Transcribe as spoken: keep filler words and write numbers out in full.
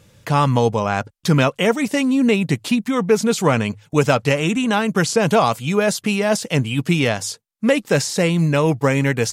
Com mobile app to mail everything you need to keep your business running with up to eighty-nine percent off U S P S and U P S. Make the same no-brainer decision